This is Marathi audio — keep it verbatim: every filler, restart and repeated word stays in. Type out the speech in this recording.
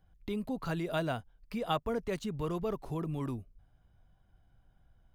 टिंकू खाली आला की आपण त्याची बरोबर खोड मोडू.